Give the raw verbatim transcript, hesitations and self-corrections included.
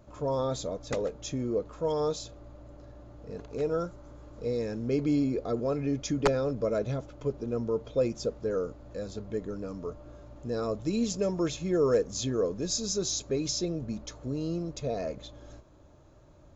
cross. I'll tell it two across and enter. And maybe I want to do two down, but I'd have to put the number of plates up there as a bigger number. Now these numbers here are at zero. This is the spacing between tags.